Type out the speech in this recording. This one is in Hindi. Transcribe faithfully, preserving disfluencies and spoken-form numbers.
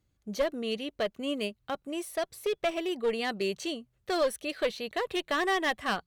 जब मेरी पत्नी ने अपनी सबसे पहली गुड़ियाँ बेचीं तो उसकी खुशी का ठिकाना न था।